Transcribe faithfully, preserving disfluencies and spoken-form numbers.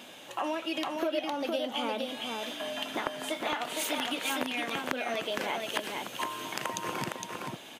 I want you to I put it on the gamepad. Now, sit down. Sit down. Get down here and put it on the gamepad.